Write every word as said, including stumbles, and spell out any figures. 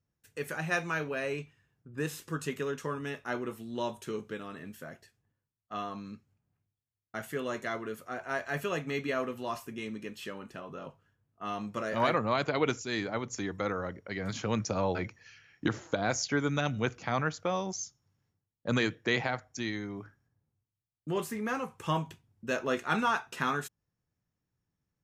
if I had my way, this particular tournament, I would have loved to have been on Infect. Um, I feel like I would have, I, I feel like maybe I would have lost the game against Show and Tell though. Um, but I, oh, I, I don't know. I, th- I would have say, I would say you're better against Show and Tell. Like you're faster than them with counter spells, and they, they have to. Well, it's the amount of pump that like, I'm not counter